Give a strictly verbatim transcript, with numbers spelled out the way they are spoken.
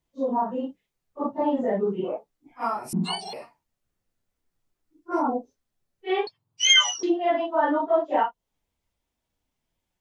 सुना भी उतना ही जरूरी है। हाँ हाँ, फिर वालों का क्या?